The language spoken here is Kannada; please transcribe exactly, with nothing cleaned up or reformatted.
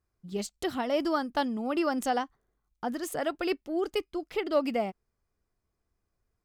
ಎಷ್ಟ್ ಹಳೇದು ಅಂತ ನೋಡಿ ಒಂದ್ಸಲ. ಅದ್ರ್ ಸರಪಳಿ ಪೂರ್ತಿ ತುಕ್ಕ್ ಹಿಡ್ದೋಗಿದೆ.